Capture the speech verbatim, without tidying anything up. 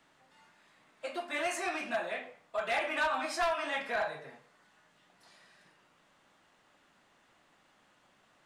एक तो पहले से हम इतना लेट, और डैड भी ना हमेशा हमें लेट करा देते हैं।